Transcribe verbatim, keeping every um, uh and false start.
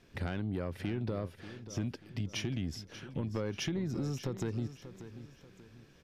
keinem Jahr fehlen darf, sind die Chilis. Und bei Chilis ist es tatsächlich